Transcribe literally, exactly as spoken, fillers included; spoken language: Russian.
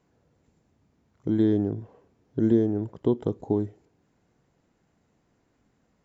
ленин ленин кто такой